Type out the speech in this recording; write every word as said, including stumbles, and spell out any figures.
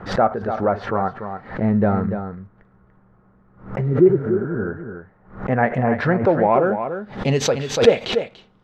stopped at this restaurant, and um, and they did a burger, and I and I drink the water, and it's like thick.